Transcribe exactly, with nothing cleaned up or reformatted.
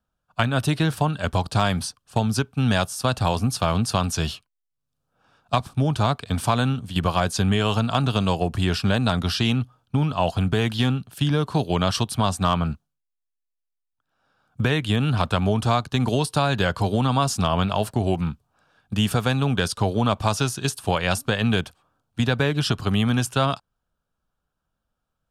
Ein Artikel von Epoch Times vom siebten März zweitausendzweiundzwanzig. Ab Montag entfallen, wie bereits in mehreren anderen europäischen Ländern geschehen, nun auch in Belgien viele Corona-Schutzmaßnahmen. Belgien hat am Montag den Großteil der Corona-Maßnahmen aufgehoben. Die Verwendung des Corona-Passes ist vorerst beendet, wie der belgische Premierminister